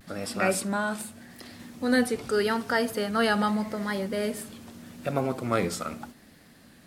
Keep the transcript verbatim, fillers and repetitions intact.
お願いします。お願いします。同じくよんかい生の山本真由です。山本真由さん、